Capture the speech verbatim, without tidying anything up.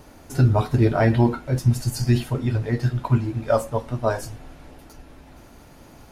Kristen machte den Eindruck, als müsstest du dich vor ihren älteren Kollegen erst noch beweisen.